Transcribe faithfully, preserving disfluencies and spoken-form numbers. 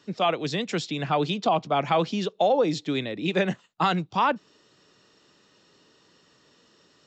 I thought it was interesting how he talked about how he's always doing it, even on pod.